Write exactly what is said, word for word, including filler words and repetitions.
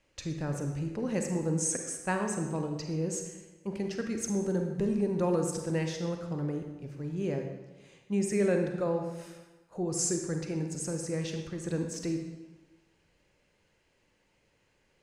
two thousand People has more than six thousand volunteers and contributes more than a billion dollars to the national economy every year. New Zealand Golf Course Superintendents Association President Steve